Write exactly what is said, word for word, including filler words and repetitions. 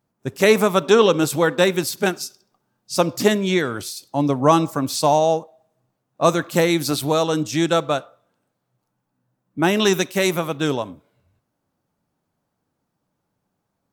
The cave of Adullam is where David spent some ten years on the run from Saul. Other caves as well in Judah, but mainly the cave of Adullam.